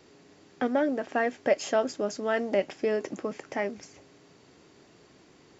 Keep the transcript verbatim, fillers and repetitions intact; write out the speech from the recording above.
among the five pet shops was one that failed both times